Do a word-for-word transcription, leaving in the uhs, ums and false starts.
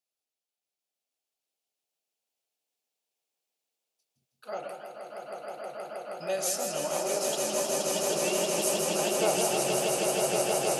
Cara, nessa não.